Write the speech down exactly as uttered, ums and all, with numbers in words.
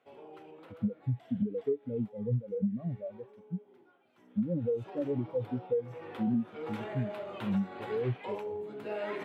De la tête, là où par exemple dans la main, on va avoir ce coup. Nous, on va aussi avoir des phases de sol, des muscles, des muscles, des muscles,